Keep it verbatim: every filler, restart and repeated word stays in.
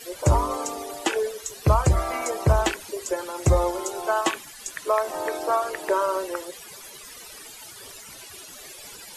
Like the sun shining.